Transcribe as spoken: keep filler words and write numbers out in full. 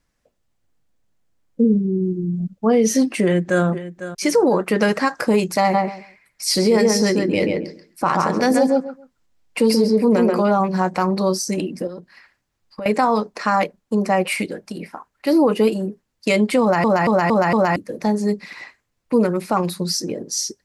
嗯，我也是觉得，其实我觉得它可以在实验室里面发生，但是就是不能够让它当做是一个回到它应该去的地方。就是我觉得以研究来后来后来后来后来的，但是不能放出实验室。